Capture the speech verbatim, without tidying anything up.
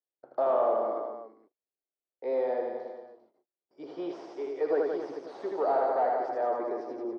Um, and he's, it, like, he's super out of practice now because he moved